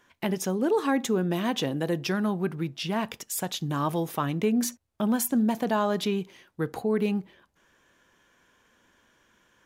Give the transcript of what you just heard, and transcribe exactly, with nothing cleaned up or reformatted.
And it's a little hard to imagine that a journal would reject such novel findings unless the methodology, reporting,